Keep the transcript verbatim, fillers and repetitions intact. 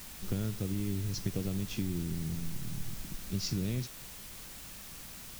canto ali respeitosamente em silêncio.